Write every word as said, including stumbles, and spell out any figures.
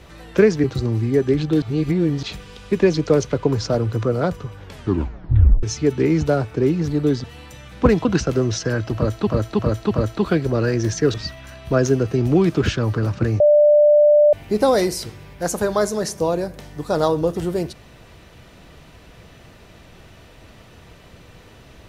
Três ventos não via desde dois mil e vinte. E três vitórias para começar um campeonato? Acontecia desde a três de dois mil. Por enquanto está dando certo para tu, para tu, para tu, para Tuca Guimarães e seus, mas ainda tem muito chão pela frente. Então é isso. Essa foi mais uma história do canal Manto Juventino.